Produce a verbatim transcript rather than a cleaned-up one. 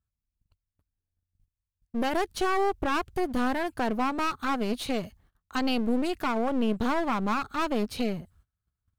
દરજ્જાઓ પ્રાપ્ત ધારણ કરવામાં આવે છે અને ભૂમિકાઓ નિભાવવામાં આવે છે.